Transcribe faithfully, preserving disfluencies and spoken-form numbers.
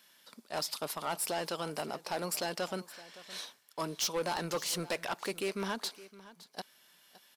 erst Referatsleiterin, dann Abteilungsleiterin und Schröder einem wirklich ein Backup gegeben hat.